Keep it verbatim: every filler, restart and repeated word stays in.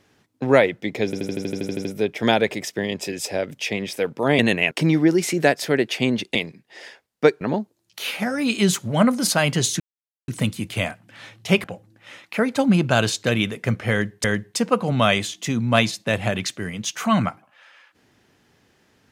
Right, because the traumatic experiences have changed their brain. And can you really see that sort of change in but animal? Carrie is one of the scientists who think you can. Take Carrie told me about a study that compared typical mice to mice that had experienced trauma.